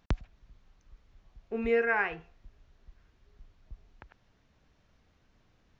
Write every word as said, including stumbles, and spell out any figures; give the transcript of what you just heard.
умирай